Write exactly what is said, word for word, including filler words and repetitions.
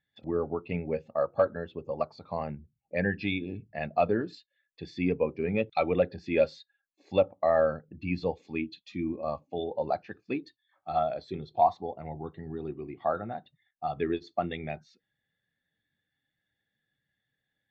We're working with our partners with Alexicon Energy and others to see about doing it. I would like to see us flip our diesel fleet to a full electric fleet uh, as soon as possible, and we're working really, really hard on that. Uh, there is funding that's